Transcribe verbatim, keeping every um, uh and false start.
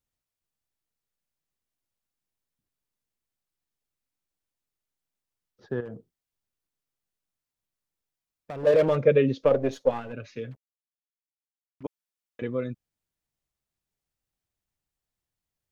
Sì. Parleremo anche degli sport di squadra, sì.